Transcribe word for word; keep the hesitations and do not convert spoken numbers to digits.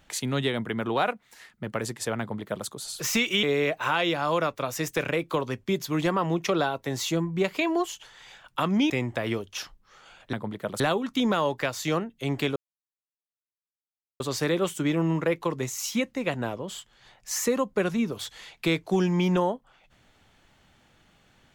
si no llega en primer lugar, me parece que se van a complicar las cosas. Sí, y eh, ay, ahora tras este récord de Pittsburgh llama mucho la atención. Viajemos a mil setenta y ocho. Van a complicar las cosas. La última ocasión en que los Los acereros tuvieron un récord de siete ganados, cero perdidos, que culminó